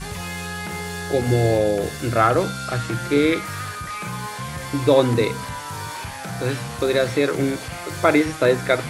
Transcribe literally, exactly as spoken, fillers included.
como raro, así que ¿dónde? Entonces podría ser un... París está descartado.